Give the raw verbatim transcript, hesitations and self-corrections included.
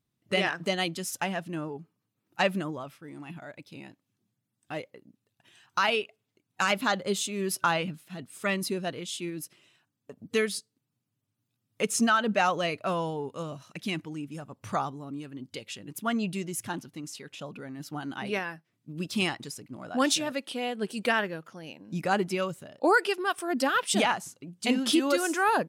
then yeah. then I just I have no I have no love for you in my heart. I can't. I I I've had issues. I have had friends who have had issues. There's it's not about like, oh, ugh, I can't believe you have a problem. You have an addiction. It's when you do these kinds of things to your children is when I yeah. we can't just ignore that. Once shit. You have a kid, like you got to go clean. You got to deal with it. Or give them up for adoption. Yes. Do, and keep do doing a, drugs.